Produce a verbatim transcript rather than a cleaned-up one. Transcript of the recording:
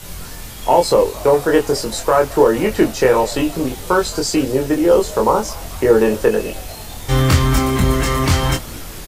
Also, don't forget to subscribe to our YouTube channel so you can be first to see new videos from us here at Infinity.